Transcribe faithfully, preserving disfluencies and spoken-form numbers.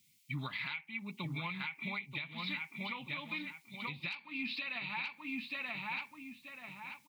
You were happy with the one point deficit, Joe Philbin? Is that what you said at half? What you said at half? What you said at half?